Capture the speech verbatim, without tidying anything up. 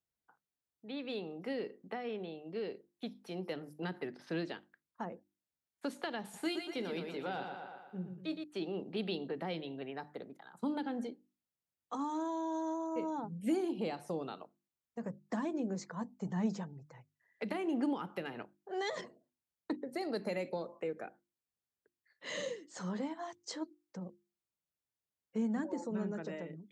リビング、ダイニング、キッチンってなってるとするじゃん。はい。そしたらスイッチの位置は、うん、キッチン、リビング、ダイニングになってるみたいな、そんな感じ。ああ。全部屋そうなの。だからダイニングしか合ってないじゃんみたいな。ダイニングも合ってないの。ね。全部テレコっていうか。それはちょっと。え、なんでそんなになっちゃったの？